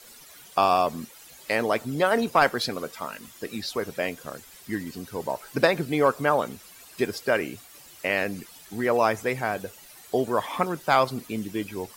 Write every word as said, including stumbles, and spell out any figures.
Um, and like ninety-five percent of the time that you swipe a bank card, you're using COBOL. The Bank of New York Mellon did a study and realized they had over one hundred thousand individual